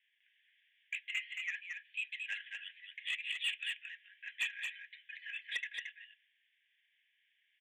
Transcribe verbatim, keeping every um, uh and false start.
Geschichte schreiben, anscheinend, als er